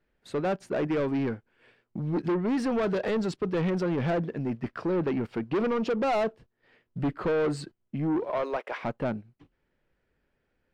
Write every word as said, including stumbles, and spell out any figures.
So that's the idea over here. The reason why the angels put their hands on your head and they declare that you're forgiven on Shabbat, because you are like a hatan.